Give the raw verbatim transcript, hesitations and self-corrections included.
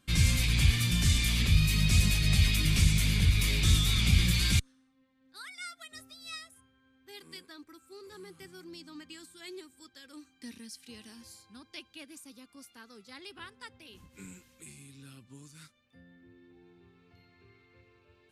Hola, buenos días. Verte tan profundamente dormido me dio sueño, Futaro. Te resfriarás. No te quedes allá acostado, ya levántate. ¿Y la boda?